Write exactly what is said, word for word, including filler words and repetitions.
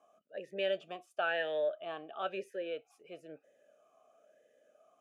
his management style, and obviously it's his